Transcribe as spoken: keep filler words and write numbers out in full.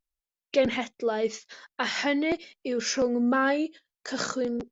genhedlaeth, a hynny yw rhwng Mai, cychwyn